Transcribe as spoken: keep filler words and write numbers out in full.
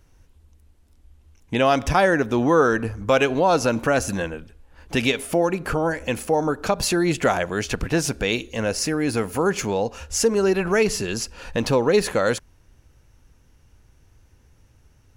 You know, I'm tired of the word, but it was unprecedented. To get forty current and former Cup Series drivers to participate in a series of virtual, simulated races until race cars